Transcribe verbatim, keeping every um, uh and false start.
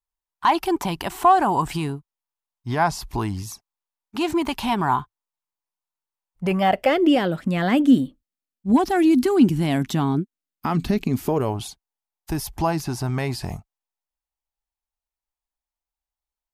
I can take a photo of you. Yes, please. Give me the camera. Dengarkan dialognya lagi. What are you doing there, John? I'm taking photos. This place is amazing.